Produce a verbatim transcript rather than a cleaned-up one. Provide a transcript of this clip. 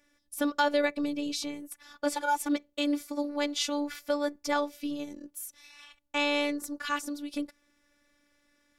Some other recommendations. Let's talk about some influential Philadelphians and some costumes we can